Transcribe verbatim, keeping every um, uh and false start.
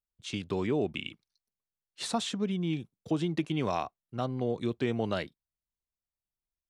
日土曜日、久しぶりに個人的には何の予定もない